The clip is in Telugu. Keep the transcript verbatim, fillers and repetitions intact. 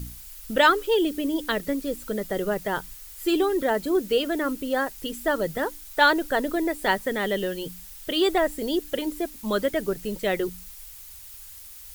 బ్రాహ్మీ లిపిని అర్థం చేసుకున్న తరువాత, సిలోన్ రాజు దేవనాంపియా తిస్సా వద్ద తాను కనుగొన్న శాసనాలలోని ప్రియదాసిని ప్రిన్సెప్ మొదట గుర్తించాడు.